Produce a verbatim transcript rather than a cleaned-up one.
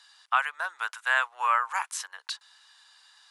I remembered there were rats in it.